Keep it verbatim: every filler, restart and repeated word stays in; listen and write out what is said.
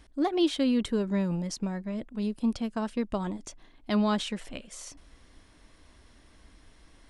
Let me show you to a room, Miss Margaret, where you can take off your bonnet and wash your face.